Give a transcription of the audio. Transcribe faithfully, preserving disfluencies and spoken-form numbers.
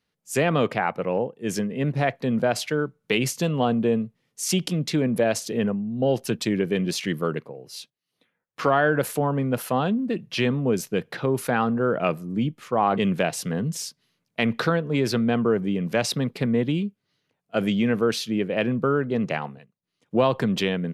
Zamo Capital is an impact investor based in London, seeking to invest in a multitude of industry verticals. Prior to forming the fund, Jim was the co-founder of Leapfrog Investments and currently is a member of the investment committee of the University of Edinburgh Endowment. Welcome, Jim, and